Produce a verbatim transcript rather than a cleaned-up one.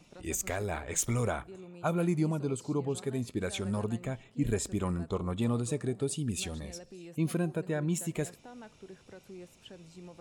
Escala, explora, habla el idioma del oscuro bosque de inspiración nórdica y respira un entorno lleno de secretos y misiones. Enfréntate a místicas